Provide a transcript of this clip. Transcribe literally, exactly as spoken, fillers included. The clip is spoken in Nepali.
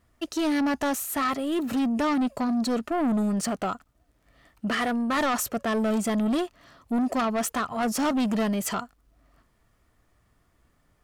कि आमा त साह्रै वृद्ध अनि कमजोर पो हुनुहुन्छ त। बारम्बार अस्पताल लैजानुले उनको अवस्था अझ बिग्रनेछ।